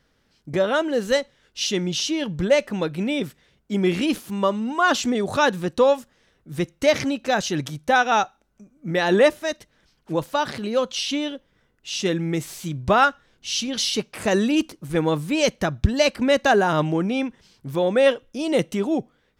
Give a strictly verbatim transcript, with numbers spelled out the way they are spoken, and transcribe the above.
גרם לזה שמשיר בלק מגניב עם ריף ממש מיוחד וטוב וטכניקה של גיטרה מאלפת, הוא הפך להיות שיר של מסיבה, שיר שקליט ומביא את הבלק מטל להמונים ואומר, הנה תראו,